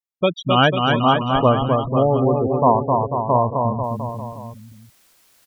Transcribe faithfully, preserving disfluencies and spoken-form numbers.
Such night, night, night, plus more with the thought, thought, thought, thought.